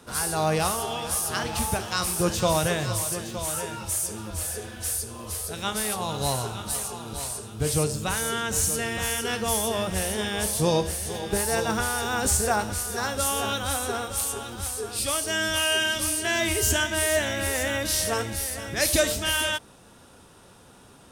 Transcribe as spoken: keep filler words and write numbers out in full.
علایان هر کی به غم دوچاره به غم آقا به جز وصل نگاه تو به دل حسرت ندارم. شدم نیستم عشقم بکش من